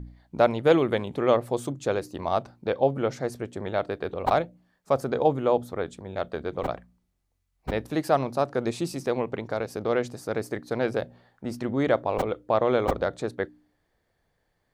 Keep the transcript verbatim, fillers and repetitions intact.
dar nivelul veniturilor a fost sub cel estimat de opt virgulă șaisprezece miliarde de dolari față de opt virgulă optsprezece miliarde de dolari. Netflix a anunțat că deși sistemul prin care se dorește să restricționeze distribuirea parolelor de acces pe